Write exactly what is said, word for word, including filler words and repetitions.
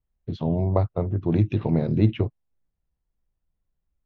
que son bastante turísticos, me han dicho.